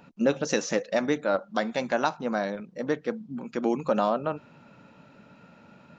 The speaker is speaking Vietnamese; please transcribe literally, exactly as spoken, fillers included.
nước nó sệt sệt. Em biết cả bánh canh cá lóc nhưng mà em biết cái cái bún của nó nó